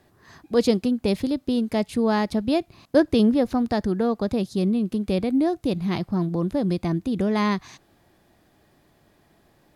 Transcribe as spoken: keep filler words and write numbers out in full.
Bộ trưởng Kinh tế Philippines Cachua cho biết, ước tính việc phong tỏa thủ đô có thể khiến nền kinh tế đất nước thiệt hại khoảng bốn phẩy mười tám tỷ đô la.